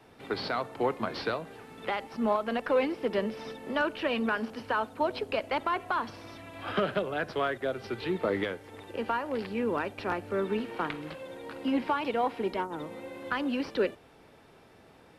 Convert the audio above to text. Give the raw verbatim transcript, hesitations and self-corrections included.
For Southport myself? That's more than a coincidence. No train runs to Southport. You get there by bus. Well, that's why I got it so cheap, I guess. If I were you, I'd try for a refund. You'd find it awfully dull. I'm used to it.